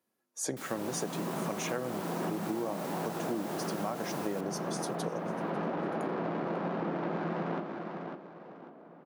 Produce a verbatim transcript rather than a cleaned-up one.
Synchronicity von Sharon Leboeuf-Autou ist dem magischen Realismus zuzuordnen.